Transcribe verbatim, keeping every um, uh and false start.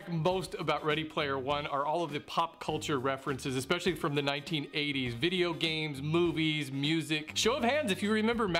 Most about Ready Player One are all of the pop culture references, especially from the nineteen eighties. Video games, movies, music. Show of hands if you remember